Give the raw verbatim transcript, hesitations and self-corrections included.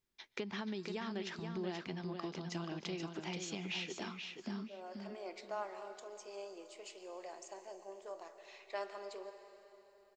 跟他们一样的程度来跟他们沟通交流，这个不太现实的。嗯，呃，他们也知道，然后中间也确实有两三份工作吧，然后他们就会